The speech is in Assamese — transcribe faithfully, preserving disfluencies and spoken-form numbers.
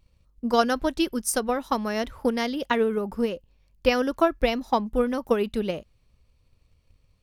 গণপতি উৎসৱৰ সময়ত সোণালী আৰু ৰঘুৱে তেওঁলোকৰ প্ৰেম সম্পূৰ্ণ কৰি তোলে।